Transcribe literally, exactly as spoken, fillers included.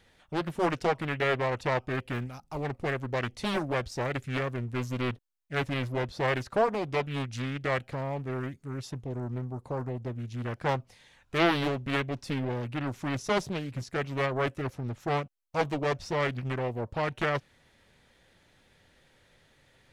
I'm looking forward to talking today about a topic, and I want to point everybody to your website if you haven't visited Anthony's website. It's cardinal w g dot com. Very, very simple to remember, cardinal w g dot com. There you'll be able to uh, get your free assessment. You can schedule that right there from the front of the website. You can get all of our podcasts.